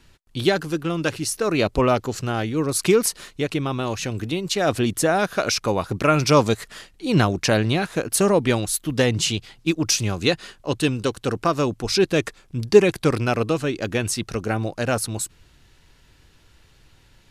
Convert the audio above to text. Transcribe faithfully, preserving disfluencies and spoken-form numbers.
Jak wygląda historia Polaków na Euroskills? Jakie mamy osiągnięcia w liceach, szkołach branżowych i na uczelniach? Co robią studenci i uczniowie? O tym dr Paweł Puszytek, dyrektor Narodowej Agencji Programu Erasmus.